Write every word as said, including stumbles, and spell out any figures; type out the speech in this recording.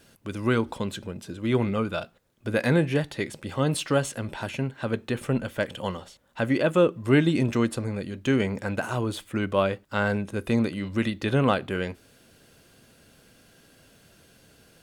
with real consequences. We all know that. But the energetics behind stress and passion have a different effect on us. Have you ever really enjoyed something that you're doing and the hours flew by, and the thing that you really didn't like doing